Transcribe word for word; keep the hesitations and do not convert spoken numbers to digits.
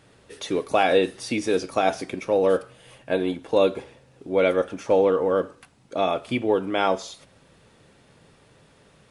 to a class. It sees it as a classic controller, and then you plug whatever controller or uh, keyboard and mouse